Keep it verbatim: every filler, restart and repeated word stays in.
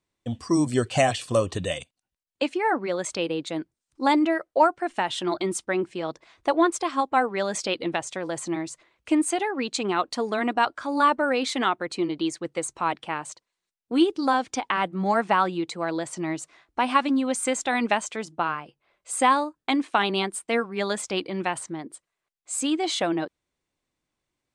Improve your cash flow today. If you're a real estate agent, lender, or professional in Springfield that wants to help our real estate investor listeners, consider reaching out to learn about collaboration opportunities with this podcast. We'd love to add more value to our listeners by having you assist our investors buy, sell, and finance their real estate investments. See the show notes.